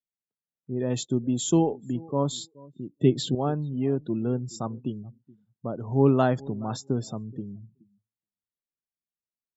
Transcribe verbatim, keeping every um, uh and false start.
It has to be so because it takes one year to learn something, but a whole life to master something.